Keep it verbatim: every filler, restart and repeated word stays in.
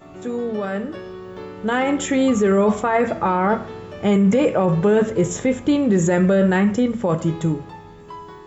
two one nine three zero five R and date of birth is fifteen December nineteen forty-two.